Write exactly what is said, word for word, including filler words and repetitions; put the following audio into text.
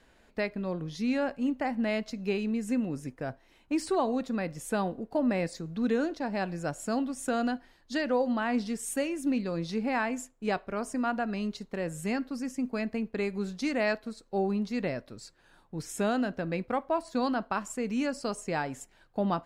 Tecnologia, internet, games e música. Em sua última edição, o comércio, durante a realização do SANA, gerou mais de seis milhões de reais e aproximadamente trezentos e cinquenta empregos diretos ou indiretos. O SANA também proporciona parcerias sociais, como a